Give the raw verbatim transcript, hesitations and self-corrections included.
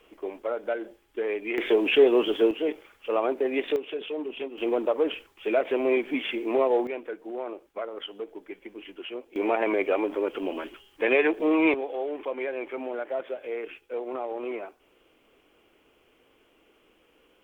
y comprar, dar eh, diez C U C, doce C U C, solamente diez C U C son doscientos cincuenta pesos. Se le hace muy difícil, muy agobiante al cubano para resolver cualquier tipo de situación y más en medicamentos en estos momentos. Tener un hijo o un familiar enfermo en la casa es, es una agonía.